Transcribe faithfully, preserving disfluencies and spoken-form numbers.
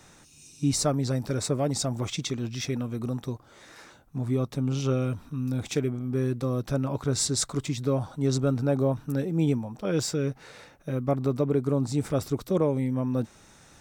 i sami zainteresowani, sam właściciel już dzisiaj Nowy Gruntu mówi o tym, że chcieliby do, ten okres skrócić do niezbędnego minimum. To jest bardzo dobry grunt z infrastrukturą i mam nadzieję,